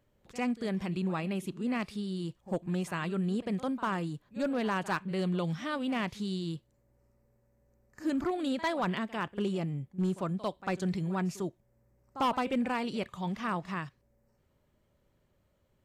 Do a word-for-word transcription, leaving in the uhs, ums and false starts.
แจ้งเตือนแผ่นดินไหวในสิบวินาทีหกเมษายนนี้เป็นต้นไปย่นเวลาจากเดิมลงห้าวินาทีคืนพรุ่งนี้ไต้หวันอากาศเปลี่ยนมีฝนตกไปจนถึงวันศุกร์ต่อไปเป็นรายละเอียดของข่าวค่ะ